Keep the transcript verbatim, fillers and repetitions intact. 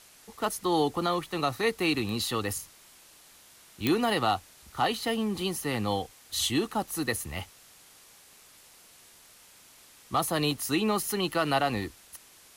活動を行う人が増えている印象です。言うなれば会社員人生の就活ですね。まさに対の住みかならぬ